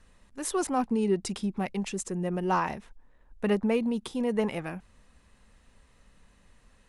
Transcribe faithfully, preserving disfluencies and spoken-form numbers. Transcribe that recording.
This was not needed to keep my interest in them alive, but it made me keener than ever.